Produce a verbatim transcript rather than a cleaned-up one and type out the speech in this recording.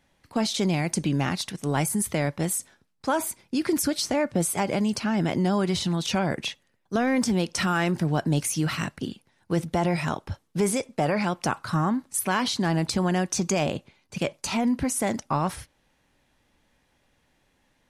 questionnaire to be matched with a licensed therapist. Plus, you can switch therapists at any time at no additional charge. Learn to make time for what makes you happy with BetterHelp. Visit betterhelp.com slash 90210 today to get ten percent off.